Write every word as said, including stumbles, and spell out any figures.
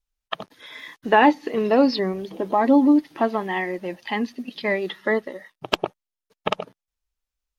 Thus, in those rooms, the Bartlebooth puzzle narrative tends to be carried further.